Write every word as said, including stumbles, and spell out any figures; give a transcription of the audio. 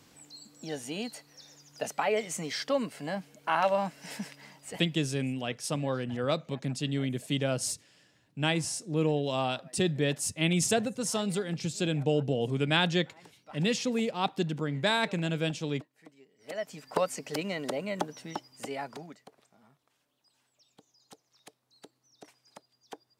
Ihr seht, das Beil ist nicht stumpf, ne? Aber I think is in like somewhere in Europe, but continuing to feed us nice little uh, tidbits. And he said that the Suns are interested in Bol Bol, who the Magic initially opted to bring back and then eventually. Für die relativ kurze Klingenlänge natürlich sehr gut.